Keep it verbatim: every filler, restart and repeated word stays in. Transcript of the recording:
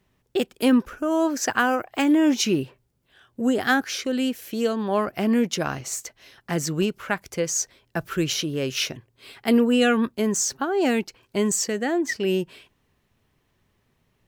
It improves our energy. We actually feel more energized as we practice appreciation. And we are inspired, incidentally,